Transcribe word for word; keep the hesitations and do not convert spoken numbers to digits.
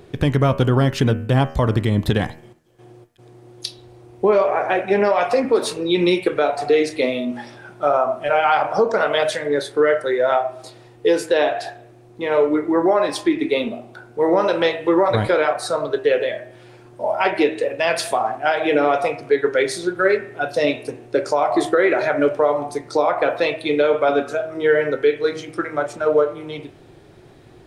you think about the direction of that part of the game today? Well, I, you know, I think what's unique about today's game, um, and I, I'm hoping I'm answering this correctly, uh, is that, you know, we, we're wanting to speed the game up. We're wanting to make, we're wanting right. to cut out some of the dead end. Well, I get that, and that's fine. I, you know, I think the bigger bases are great. I think the, the clock is great. I have no problem with the clock. I think, you know, by the time you're in the big leagues, you pretty much know what you need to do.